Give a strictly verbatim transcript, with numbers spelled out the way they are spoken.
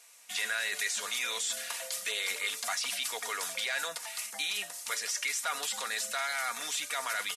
llena de, de sonidos del Pacífico colombiano, y pues es que estamos con esta música maravillosa